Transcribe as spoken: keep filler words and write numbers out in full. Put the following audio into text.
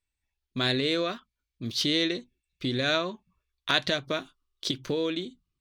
malewa, mchele, pilau, atapa, kipoli,